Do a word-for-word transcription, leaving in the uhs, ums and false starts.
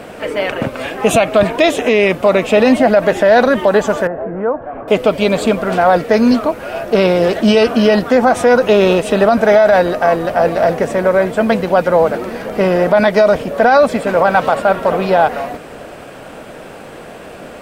P C R. Exacto, el test eh, por excelencia es la P C R, por eso se decidió. Esto tiene siempre un aval técnico eh, y, y el test va a ser, eh, se le va a entregar al, al, al, al que se lo realizó en veinticuatro horas. Eh, van a quedar registrados y se los van a pasar por vía